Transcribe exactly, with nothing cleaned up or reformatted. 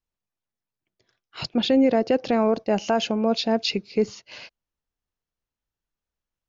Автомашины радиаторын урд ялаа шумуул шавж хийхээс